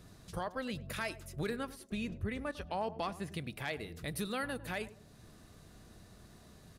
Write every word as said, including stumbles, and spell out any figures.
Properly kite. With enough speed, pretty much all bosses can be kited. And to learn a kite,